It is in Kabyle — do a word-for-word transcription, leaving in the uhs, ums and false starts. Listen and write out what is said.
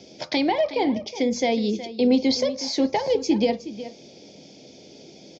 Teqqim ara kan deg tensayit imi tusa-d tsuta i tt-iddir.